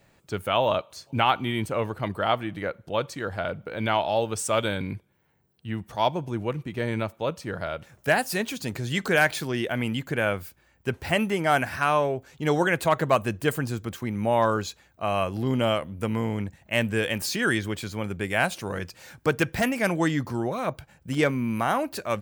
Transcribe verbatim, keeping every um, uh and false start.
developed, not needing to overcome gravity to get blood to your head. And now all of a sudden, you probably wouldn't be getting enough blood to your head. That's interesting, because you could actually, I mean, you could have, depending on how, you know, we're going to talk about the differences between Mars, uh, Luna, the moon, and the and Ceres, which is one of the big asteroids. But depending on where you grew up, the amount of